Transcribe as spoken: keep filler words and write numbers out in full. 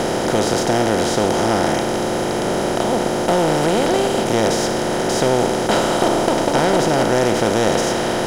because the standard is so high. Oh, oh really? Yes. So I was not ready for this.